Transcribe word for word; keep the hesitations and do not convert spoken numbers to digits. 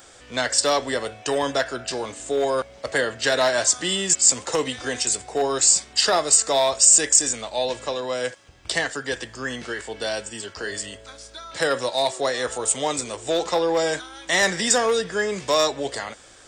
Next up, we have a Doernbecher Jordan four, a pair of Jedi S Bs, some Kobe Grinches of course, Travis Scott sixes in the olive colorway, can't forget the green Grateful Deads, these are crazy, pair of the off-white Air Force Ones in the Volt colorway, and these aren't really green, but we'll count it.